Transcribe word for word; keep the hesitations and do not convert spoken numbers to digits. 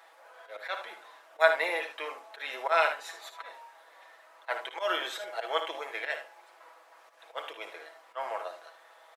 You are happy? One nil, two, three, one. It's okay. And tomorrow you say, I want to win the game. I want to win the game. No more than that.